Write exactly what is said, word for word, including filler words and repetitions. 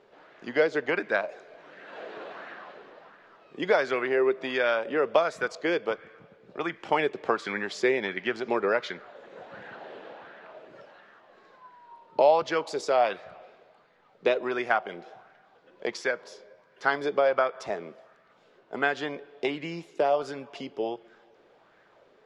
You guys are good at that. You guys over here with the, uh, you're a bus, that's good, but really point at the person when you're saying it. It gives it more direction. All jokes aside, that really happened, except times it by about ten. Imagine eighty thousand people